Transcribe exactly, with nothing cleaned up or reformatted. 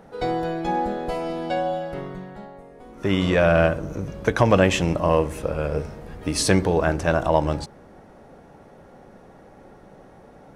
The, uh, the combination of uh, these simple antenna elements